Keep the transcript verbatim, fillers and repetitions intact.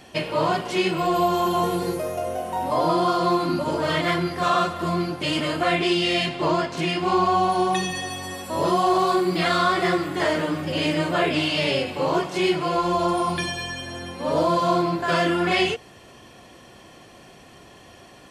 போற்றிவோம். ஓம் புவனம் காக்கும் திருவடியே போற்றிவோம். ஓம் ஞானம் தரும் திருவடியே போற்றிவோம். ஓம் கருணை